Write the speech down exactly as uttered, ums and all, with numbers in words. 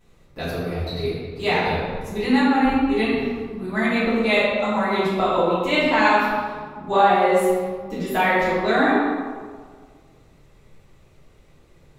That's what we have to do. Yeah. So we didn't have money. We didn't. We weren't able to get a mortgage, but what we did have was the desire to learn